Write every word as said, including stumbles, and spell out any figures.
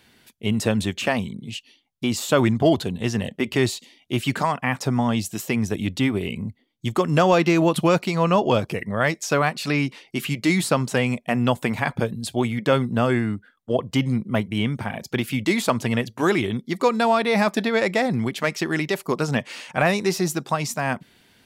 in terms of change is so important, isn't it? Because if you can't atomize the things that you're doing, you've got no idea what's working or not working, right? So actually, if you do something and nothing happens, well, you don't know what didn't make the impact. But if you do something and it's brilliant, you've got no idea how to do it again, which makes it really difficult, doesn't it? And I think this is the place that